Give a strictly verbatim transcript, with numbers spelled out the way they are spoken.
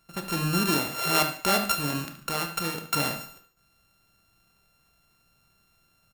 but the media had dubbed him Doctor Death.